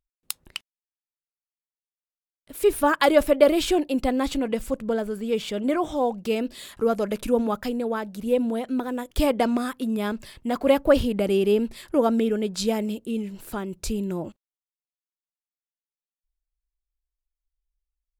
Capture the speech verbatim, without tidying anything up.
FIFA ario Federation International de Football Association ni ruhonge rwathondekirwo mwaka-ini wa ngiri ĩmwe magana kenda ma inya na kuria kwa ihinda riri rugamirwo ni Gianni Infantino.